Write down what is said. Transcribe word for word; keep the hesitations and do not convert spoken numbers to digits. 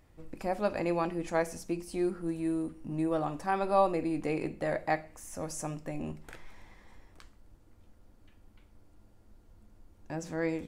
Be careful of anyone who tries to speak to you who you knew a long time ago. Maybe you dated their ex or something. That's very